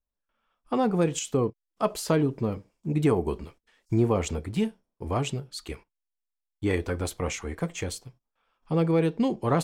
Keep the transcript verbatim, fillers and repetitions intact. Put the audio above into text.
Она говорит, что абсолютно где угодно. Неважно где, важно с кем. Я ее тогда спрашиваю, и как часто? Она говорит, ну, раз